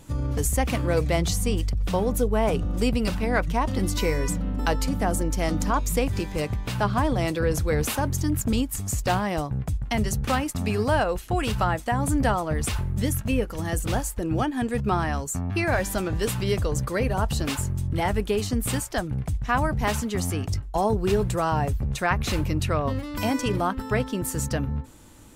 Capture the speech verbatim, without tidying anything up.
The second row bench seat folds away, leaving a pair of captain's chairs. A two thousand ten top safety pick, the Highlander is where substance meets style and is priced below forty-five thousand dollars. This vehicle has less than one hundred miles. Here are some of this vehicle's great options: navigation system, power passenger seat, all-wheel drive, traction control, anti-lock braking system,